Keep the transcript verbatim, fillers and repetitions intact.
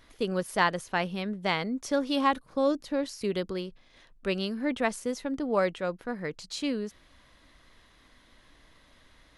Nothing would satisfy him then till he had clothed her suitably, bringing her dresses from the wardrobe for her to choose.